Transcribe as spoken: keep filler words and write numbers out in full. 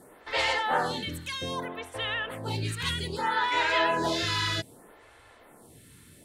It's gotta be soon when you're spending your